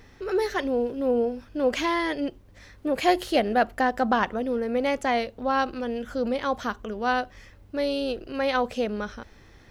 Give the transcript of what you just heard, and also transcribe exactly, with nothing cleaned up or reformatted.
ไม่ไม่ค่ะหนูหนูหนูแค่หนูแค่เขียนแบบกากบาทไว้หนูเลยไม่แน่ใจว่ามันคือไม่เอาผักหรือว่าไม่ไม่เอาเค็มอะค่ะ